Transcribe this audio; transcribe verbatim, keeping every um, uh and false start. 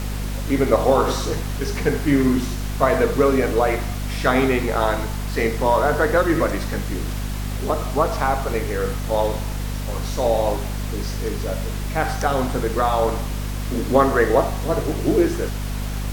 Even the horse is confused by the brilliant light shining on Saint Paul. In fact, everybody's confused. What, what's happening here? Paul or Saul is, is uh, cast down to the ground, wondering, what, what, who, who is this?